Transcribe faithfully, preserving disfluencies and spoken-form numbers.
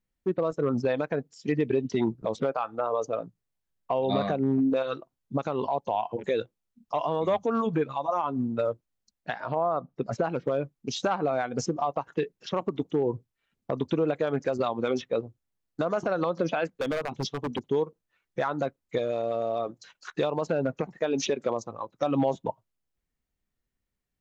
في مثلا زي مكنه ثري دي برينتنج لو سمعت عنها مثلا، او اه. مكن مكن القطع او كده. أو- الموضوع مم. كله بيبقى عباره عن، يعني هو بتبقى سهله شويه، مش سهله يعني، بس يبقى تحت اشراف الدكتور. الدكتور يقول لك اعمل كذا او ما تعملش كذا. لا مثلا لو انت مش عايز تعملها تحت اشراف الدكتور، في عندك آه، اختيار مثلا انك تروح تكلم شركه مثلا او تكلم مصنع.